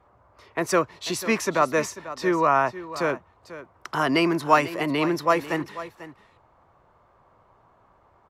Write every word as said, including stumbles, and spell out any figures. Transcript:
And so she speaks about this to uh, to uh, Naaman's wife, and Naaman's wife then